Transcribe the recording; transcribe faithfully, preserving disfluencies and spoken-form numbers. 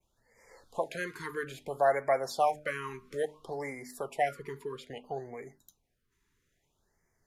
Part-time coverage is provided by the southbound Brook Police for traffic enforcement only.